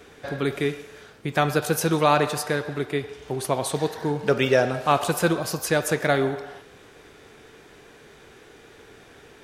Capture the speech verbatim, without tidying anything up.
republiky. Vítám zde předsedu vlády České republiky Bohuslava Sobotku. Dobrý den. A předsedu Asociace krajů